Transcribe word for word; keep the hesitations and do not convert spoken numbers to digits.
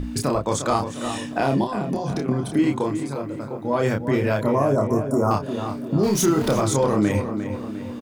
koska ää, mä oon pohtinut nyt viikon sisällä tätä koko aihepiiriä aika laajalti ja mun syyttävä sormi